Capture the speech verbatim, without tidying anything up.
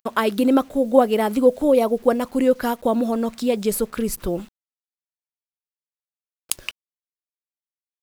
aingĩ nĩ makũngũagĩra thigũkũ ya gũkua na kũriũka kwa mũhonokia Jesu Kristo.